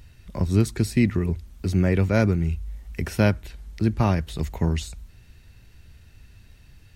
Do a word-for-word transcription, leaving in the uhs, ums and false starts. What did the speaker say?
of this cathedral is made of ebony, except the pipes, of course.